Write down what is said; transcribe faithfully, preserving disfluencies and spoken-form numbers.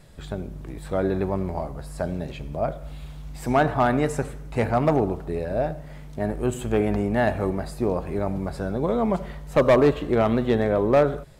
İşte İsrail ilə Livan müharibəsi, sənin nə işin var? İsmail Haniyə sırf Tehranda vurulub deyə, yəni öz suverenliyinə hörmətli olaraq İran bu məsələni qoyur, amma sadalıyıq ki, İranlı generallar